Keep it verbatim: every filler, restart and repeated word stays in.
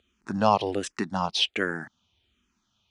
The Nautilus did not stir.